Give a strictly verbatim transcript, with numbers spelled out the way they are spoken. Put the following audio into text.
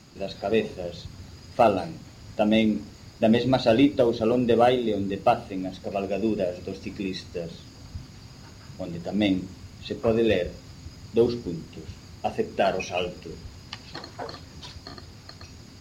das cabezas, falan tamén da mesma salita ou salón de baile onde pacen as cabalgaduras dos ciclistas, onde tamén se pode ler dous puntos, aceptar o salto.